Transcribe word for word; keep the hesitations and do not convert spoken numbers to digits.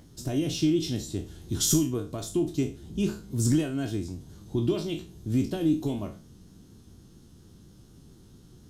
Настоящие личности, их судьбы, поступки, их взгляды на жизнь. Художник Виталий Комар.